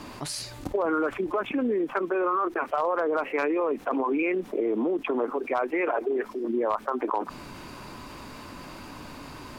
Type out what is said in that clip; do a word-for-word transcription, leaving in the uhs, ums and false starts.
Bueno, la situación en San Pedro Norte hasta ahora, gracias a Dios, estamos bien, eh, mucho mejor que ayer. Ayer fue un día bastante complicado.